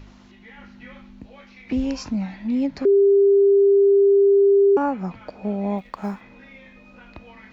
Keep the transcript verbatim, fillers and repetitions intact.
песня нету клава кока